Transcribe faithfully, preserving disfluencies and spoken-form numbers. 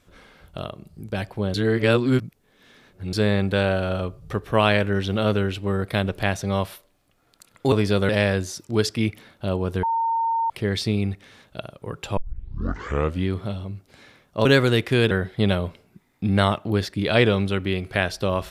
Um, back when and uh, proprietors and others were kind of passing off all these other as whiskey, uh, whether kerosene uh, or tar, what have you, um, whatever they could, or you know, not whiskey items are being passed off